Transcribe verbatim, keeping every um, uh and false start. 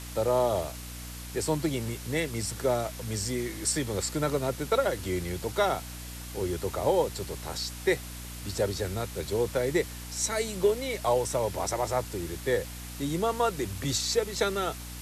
たら、でその時にね水が水水分が少なくなってたら牛乳とかお湯とかをちょっと足してビチャビチャになった状態で最後に青さをバサバサっと入れて、で今までビッシャビシャな